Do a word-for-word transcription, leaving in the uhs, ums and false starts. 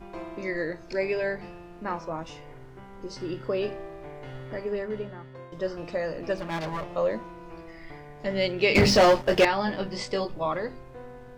your regular mouthwash. Just equate regular everyday mouthwash. It doesn't care. It doesn't matter what color. And then get yourself a gallon of distilled water.